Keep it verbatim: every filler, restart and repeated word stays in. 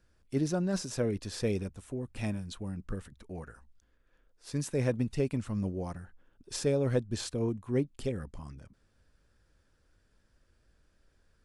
It is unnecessary to say that the four cannons were in perfect order. Since they had been taken from the water, the sailor had bestowed great care upon them.